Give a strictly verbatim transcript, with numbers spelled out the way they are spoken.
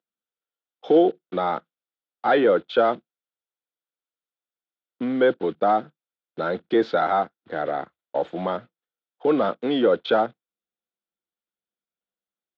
hụ na ayọcha mmepụta na nkesa ha gara ọfụma, hụ na nnyocha